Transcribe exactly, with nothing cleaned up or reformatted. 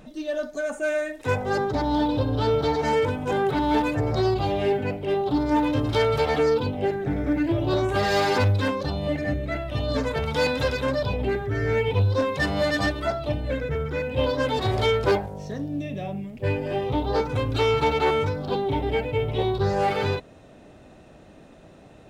Dígame otra vez. Chaîne des dames.